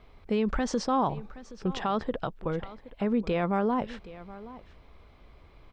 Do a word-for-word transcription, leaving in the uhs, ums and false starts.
They impress us all, from childhood upward, every day of our life.